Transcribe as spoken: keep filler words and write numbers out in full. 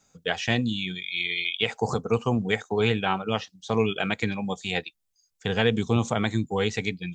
عشان ي- ي- يحكوا خبرتهم ويحكوا ايه اللي عملوه عشان يوصلوا للاماكن اللي هم فيها دي. في الغالب بيكونوا في اماكن كويسه جدا.